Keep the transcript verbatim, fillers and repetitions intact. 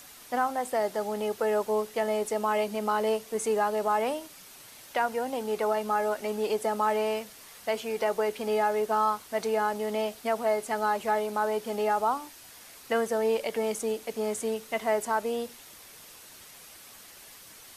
၂၀၂၃ခုနှစ်ပွဲတော်ကိုပြန်လည်ကျင်းပတဲ့နှစ်မှာလည်းသူစီကားခဲ့ပါတယ်။တောင်ပြောနယ်မြေတဝိုက်မှာတော့နေမြေအေးချမ်းပါတယ်။လက်ရှိတိုက်ပွဲဖြစ်နေတာတွေကမတရားမျိုးနဲ့မြောက်ဘက်ခြမ်းကရွာတွေမှာပဲဖြစ်နေတာပါ။လုံခြုံရေးအတွင်းစီအပြင်စီနှစ်ထပ်ချပြီး